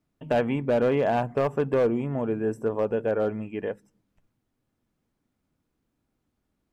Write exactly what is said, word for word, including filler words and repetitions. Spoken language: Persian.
قوی برای اهداف دارویی مورد استفاده قرار می‌گرفت.